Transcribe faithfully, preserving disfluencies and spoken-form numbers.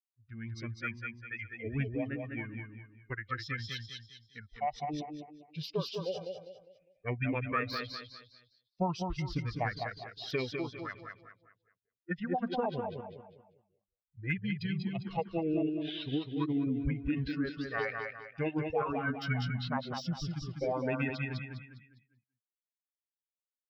doing something that you've always wanted to do, but it just seems impossible, just start small. That would be my first piece of advice. So, if you want to travel, maybe do a couple short little weekend trips that don't require you to travel super, super far. Maybe it's